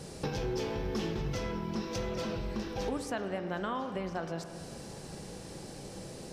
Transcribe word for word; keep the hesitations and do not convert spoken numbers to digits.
Us saludem de nou des dels estudis